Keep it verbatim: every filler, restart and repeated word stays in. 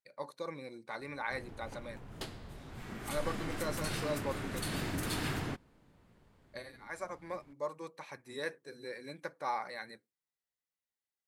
اكتر من التعليم العادي بتاع زمان. انا برضو ممكن اسالك سؤال برضو كده. آه، عايز اعرف م- برضو التحديات اللي, اللي انت بتاع يعني